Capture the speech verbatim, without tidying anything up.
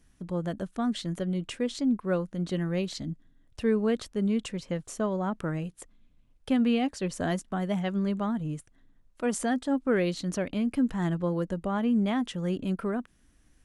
that the functions of nutrition, growth, and generation, through which the nutritive soul operates, can be exercised by the heavenly bodies, for such operations are incompatible with a body naturally incorruptible.